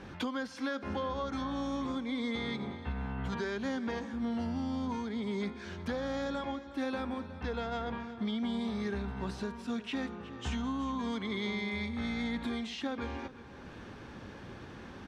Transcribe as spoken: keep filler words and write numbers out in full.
تو مثل بارونی تو دل مهمونی، دلم و دلم و دلم میمیره واسه تو که جونی. تو این شب